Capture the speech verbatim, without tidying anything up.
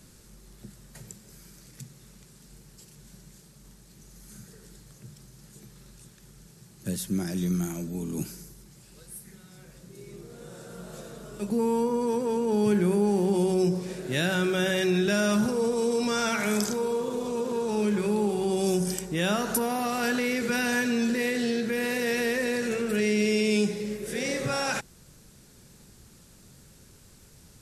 فاسمع لما أقوله قولوا يا من له معقول يا طالبا للبر في بحر